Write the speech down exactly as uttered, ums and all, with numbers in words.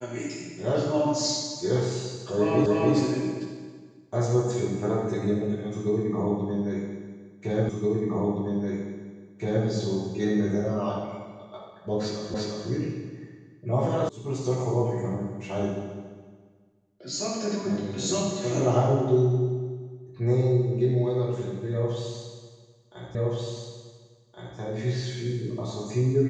Amazing. Large ones. Yes. Large ones in it. أثبت في الثلاث أيام اللي فاتوا دول إن هو دومينري كابز دول إن هو دومينري كابز وجيل ده عن بوكس الأخير إن هو فعلا سوبر ستار خرافي كمان مش عادي. بالظبط يا دود يعني بالظبط. فعلا عنده اتنين جيم وينر في البلاي أوفس يعني بلاي أوفس يعني في في الأساطير